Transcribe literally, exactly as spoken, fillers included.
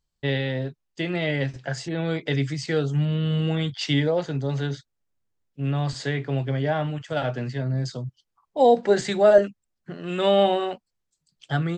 Eh, tiene así muy- edificios muy chidos, entonces no sé, como que me llama mucho la atención eso. O pues igual, no.